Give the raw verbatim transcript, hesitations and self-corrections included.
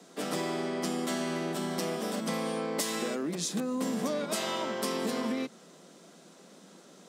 There is hope.